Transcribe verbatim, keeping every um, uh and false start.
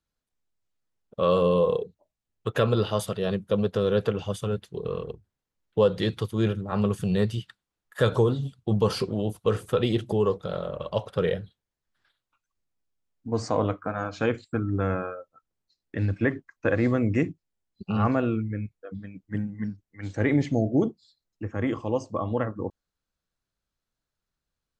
آه بكمل اللي حصل، يعني بكمل التغييرات اللي حصلت و- وقد ايه التطوير اللي عمله في النادي ككل، وبرش وفي فريق الكورة كأكتر يعني. بص هقول لك، انا شايف ال- ان فليك تقريبا جه مم. عمل من من من من من فريق مش موجود لفريق خلاص بقى مرعب.